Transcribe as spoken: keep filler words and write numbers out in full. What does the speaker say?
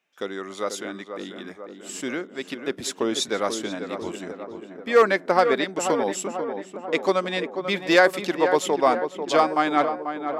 çıkarıyoruz rasyonellikle ilgili. Sürü ve kitle psikolojisi de rasyonelliği bozuyor. Bir örnek daha vereyim, bu son olsun. Ekonominin bir diğer fikir babası olan John Maynard